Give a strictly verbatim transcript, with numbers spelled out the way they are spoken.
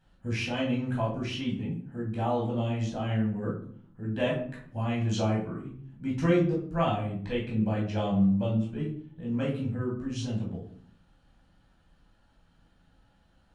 her shining copper sheathing, her galvanized ironwork, her deck white as ivory, betrayed the pride taken by John Bunsby in making her presentable.